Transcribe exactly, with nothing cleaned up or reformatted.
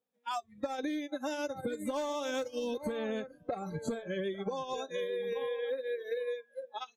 اولین حرف ظاهرات بحث ایوانه